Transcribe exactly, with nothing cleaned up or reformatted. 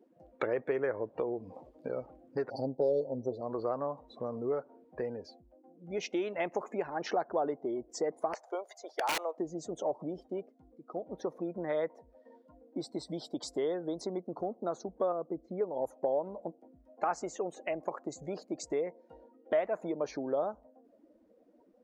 drei Bälle hat da oben. Ja. Nicht Handball und was anderes auch noch, sondern nur Tennis. Wir stehen einfach für Handschlagqualität seit fast fünfzig Jahren und das ist uns auch wichtig. Die Kundenzufriedenheit ist das Wichtigste. Wenn Sie mit dem Kunden eine super Beziehung aufbauen und das ist uns einfach das Wichtigste bei der Firma Schuler.